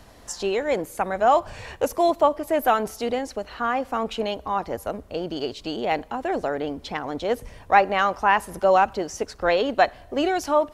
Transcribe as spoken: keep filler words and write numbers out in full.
Last year in Somerville, the school focuses on students with high-functioning autism, A D H D, and other learning challenges. Right now, classes go up to sixth grade, but leaders hope